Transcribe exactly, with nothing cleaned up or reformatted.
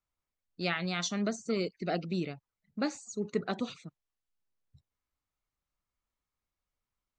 يعني عشان بس تبقى كبيرة، بس وبتبقى تحفة.